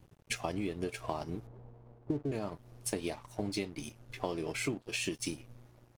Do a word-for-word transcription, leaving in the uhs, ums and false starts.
船员的船，就这样在亚空间里漂流数个世纪。